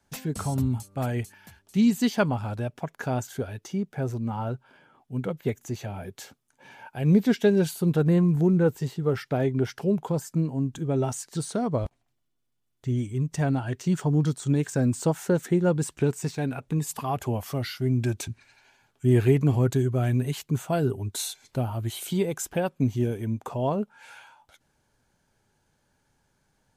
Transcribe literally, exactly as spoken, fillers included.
Willkommen bei Die Sichermacher, der Podcast für I T, Personal und Objektsicherheit. Ein mittelständisches Unternehmen wundert sich über steigende Stromkosten und überlastete Server. Die interne I T vermutet zunächst einen Softwarefehler, bis plötzlich ein Administrator verschwindet. Wir reden heute über einen echten Fall und da habe ich vier Experten hier im Call.